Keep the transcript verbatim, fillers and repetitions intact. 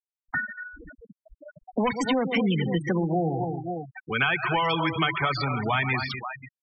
What's your opinion of the Civil War? When I quarrel with my cousin, wine is